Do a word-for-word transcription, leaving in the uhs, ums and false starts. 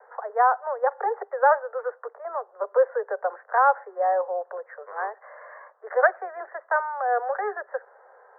А я, ну, я, в принципі, завжди дуже спокійно, виписуєте там штраф, і я його оплачу, знаєш. І, коротше, він щось там мурижиться,